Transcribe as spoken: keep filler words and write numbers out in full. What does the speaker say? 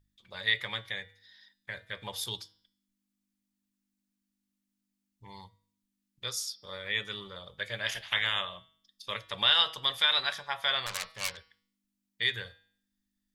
لا هي كمان كانت كانت كانت مبسوطة. مم. بس فهي دي ال... ده كان آخر حاجة اتفرجت. طب ما طب ما أنا فعلا آخر حاجة فعلا أنا بعتها لك. إيه ده؟